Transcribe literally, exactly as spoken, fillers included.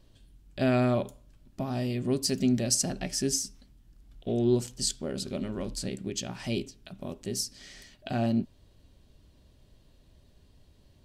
uh, by rotating the z-axis, all of the squares are going to rotate, which I hate about this. And